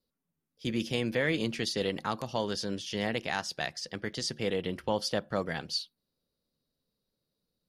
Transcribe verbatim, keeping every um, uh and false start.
He became very interested in alcoholism's genetic aspects and participated in twelve-step programs.